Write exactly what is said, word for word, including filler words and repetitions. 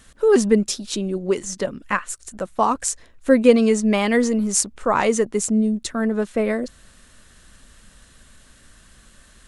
"Who has been teaching you wisdom?" asked the fox, forgetting his manners in his surprise at this new turn of affairs.